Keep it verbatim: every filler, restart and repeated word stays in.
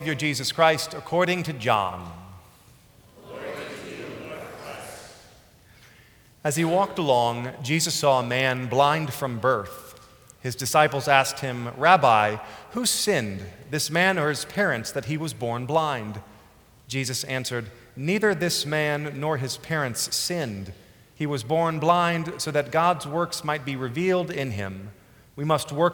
Savior Jesus Christ, according to John. Glory to you, Lord Christ. As he walked along, Jesus saw a man blind from birth. His disciples asked him, "Rabbi, who sinned, this man or his parents, that he was born blind?" Jesus answered, "Neither this man nor his parents sinned. He was born blind so that God's works might be revealed in him. We must work